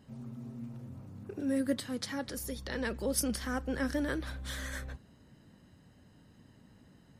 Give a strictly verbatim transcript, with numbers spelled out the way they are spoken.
Möge Teutates sich deiner großen Taten erinnern.